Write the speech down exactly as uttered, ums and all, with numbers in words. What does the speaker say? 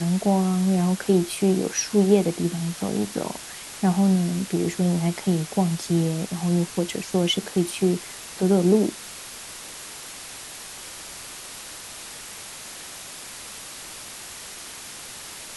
阳光，然后可以去有树叶的地方走一走。然后呢，比如说你还可以逛街，然后又或者说是可以去走走路。